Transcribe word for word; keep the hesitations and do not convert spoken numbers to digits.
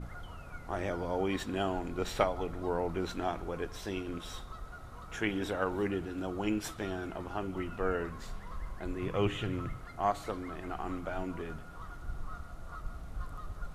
I have always known the solid world is not what it seems. Trees are rooted in the wingspan of hungry birds, and the ocean awesome and unbounded.